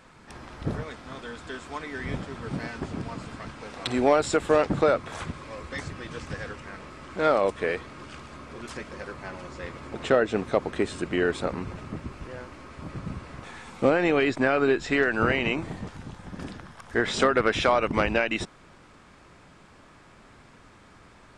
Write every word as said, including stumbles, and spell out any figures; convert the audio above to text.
Really? No, there's there's one of your YouTuber fans who wants the front clip on. He wants the front clip? Well, basically just the header panel. Oh, okay. We'll just take the header panel and save it. We'll charge him a couple cases of beer or something. Yeah. Well, anyways, now that it's here and raining, here's sort of a shot of my ninety.